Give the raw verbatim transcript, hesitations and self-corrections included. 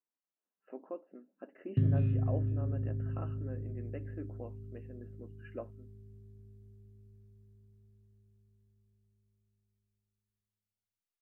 Vor kurzem hat Griechenland die Aufnahme der Drachme in den Wechselkursmechanismus beschlossen.